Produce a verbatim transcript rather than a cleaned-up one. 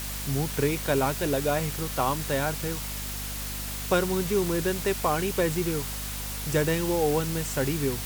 मूं टे कलाक लॻाए हिकिड़ो तामु तयारु कयो, पर मुंहिंजी उमेदुनि ते पाणी पइजी वियो जॾहिं उहो ओवन में सड़ी वियो।